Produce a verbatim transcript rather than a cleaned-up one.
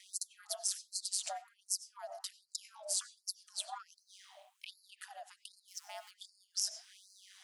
Spirits was forced to strike once more that to held circles with his rod, and he could have used manly